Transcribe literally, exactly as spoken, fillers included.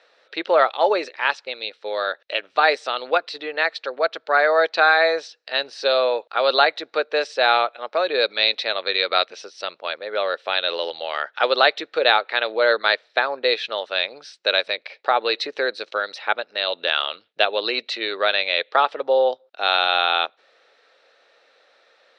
People are always asking me for advice on what to do next or what to prioritize, and so I would like to put this out, and I'll probably do a main channel video about this at some point. Maybe I'll refine it a little more. I would like to put out kind of what are my foundational things that I think probably two-thirds of firms haven't nailed down that will lead to running a profitable, uh...